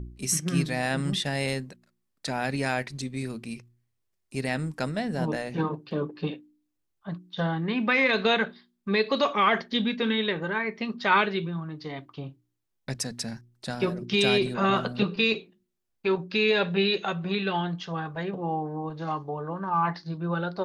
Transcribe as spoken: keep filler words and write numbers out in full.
इसकी रैम हम्म। शायद चार या आठ जीबी होगी। ये रैम कम है ज़्यादा ओके है? Okay okay. अच्छा नहीं भाई, अगर मेरे को तो आठ जीबी तो नहीं लग रहा, आई थिंक चार जीबी होनी चाहिए आपकी। अच्छा अच्छा। चार क्योंकि चार ही होगी अ, हाँ। क्योंकि क्योंकि अभी अभी लॉन्च हुआ है भाई, वो वो जो आप बोल रहे हो ना आठ जीबी वाला, तो